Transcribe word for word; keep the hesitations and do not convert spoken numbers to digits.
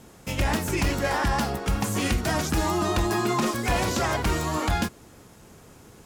Я тебя всегда жду.